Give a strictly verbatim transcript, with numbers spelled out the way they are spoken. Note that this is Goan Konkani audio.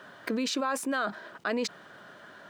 विश्वास ना आनी